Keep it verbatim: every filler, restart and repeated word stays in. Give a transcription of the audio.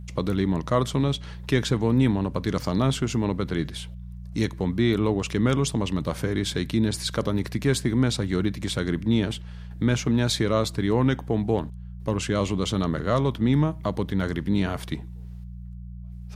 Παντελεήμων Κάρτσονας και εξεβονίμων ο πατήρ Αθανάσιος Ημονοπετρίτης. Η εκπομπή «Λόγος και μέλος» θα μας μεταφέρει σε εκείνες τις κατανυκτικές στιγμές αγιορείτικης αγρυπνίας μέσω μιας σειράς τριών εκπομπών, παρουσιάζοντας ένα μεγάλο τμήμα από την αγρυπνία αυτή.